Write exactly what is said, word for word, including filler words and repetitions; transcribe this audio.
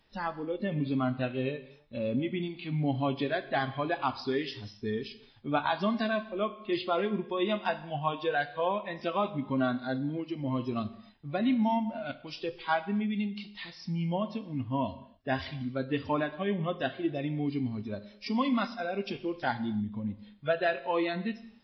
تحولات امروز منطقه میبینیم که مهاجرت در حال افزایش هستش و از آن طرف حالا کشورهای اروپایی هم از مهاجرت‌ها انتقاد میکنن، از موج مهاجران، ولی ما پشت پرده میبینیم که تصمیمات اونها دخیل و دخالت‌های اونها دخیل در این موج مهاجرت. شما این مسئله رو چطور تحلیل میکنید و در آینده